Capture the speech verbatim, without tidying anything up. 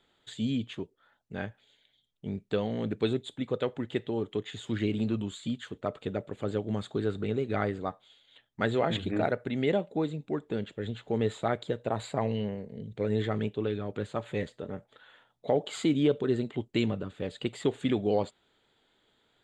sítio, né? Então, depois eu te explico até o porquê tô, tô te sugerindo do sítio, tá? Porque dá pra fazer algumas coisas bem legais lá. Mas eu acho que, Uhum. cara, a primeira coisa importante pra gente começar aqui a traçar um, um planejamento legal pra essa festa, né? Qual que seria, por exemplo, o tema da festa? O que que seu filho gosta?